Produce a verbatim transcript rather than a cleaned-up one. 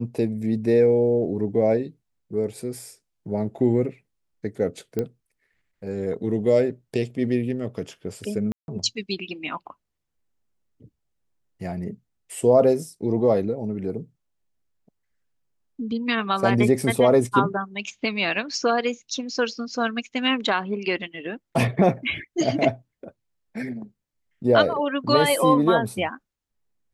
Montevideo Uruguay versus Vancouver tekrar çıktı. Ee, Uruguay pek bir bilgim yok açıkçası. Benim Senin var mı? hiçbir bilgim yok. Yani Suarez Uruguaylı onu biliyorum. Bilmiyorum Sen vallahi diyeceksin resme de Suarez kim? aldanmak istemiyorum. Suarez kim sorusunu sormak istemiyorum. Cahil görünürüm. Ya Ama Uruguay Messi'yi biliyor olmaz musun? ya.